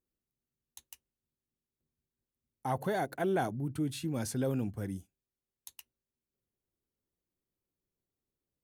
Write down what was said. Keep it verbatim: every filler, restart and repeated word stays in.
Akwai aƙalla butoci masu launin fari.